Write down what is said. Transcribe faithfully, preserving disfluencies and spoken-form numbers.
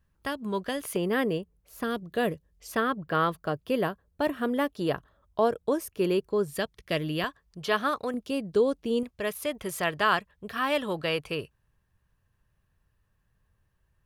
तब मुगल सेना ने सांपगढ़ सांप गाँव का किला पर हमला किया और उस किले को ज़ब्त कर लिया जहाँ उनके दो तीन प्रसिद्ध सरदार घायल हो गए थे।